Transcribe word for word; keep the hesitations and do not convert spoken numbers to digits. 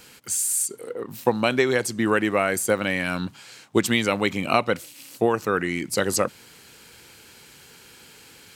from Monday, we had to be ready by seven a.m., which means I'm waking up at four thirty so I can start